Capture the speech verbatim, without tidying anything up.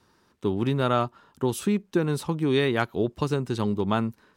또 우리나라로 수입되는 석유의 약 오 퍼센트 정도만